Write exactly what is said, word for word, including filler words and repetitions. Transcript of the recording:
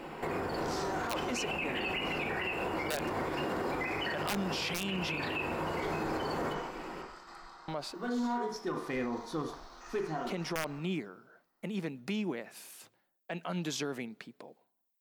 How is it then that an unchanging... But you know, it's still Pharaoh, so can draw near and even be with an undeserving people?